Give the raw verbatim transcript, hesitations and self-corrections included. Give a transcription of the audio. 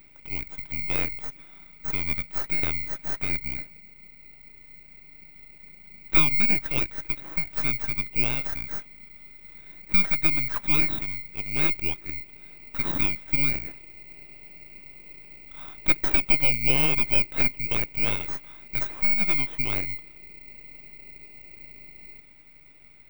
points of the legs so that it stands stably. There are many types of heat-sensitive glasses. Here's a demonstration of lamp-working to show three. The tip of a rod of opaque white glass is heated in a flame.